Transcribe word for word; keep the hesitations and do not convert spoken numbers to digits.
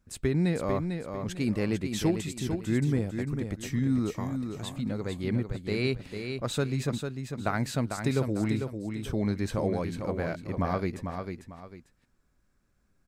Spændende, spændende og, og måske endda lidt eksotisk til at begynde med, hvad kunne det betyde, og det er også fint nok at være hjemme et par dage, og så ligesom, så ligesom langsomt, stille og roligt, tonede det sig over i at være et mareridt.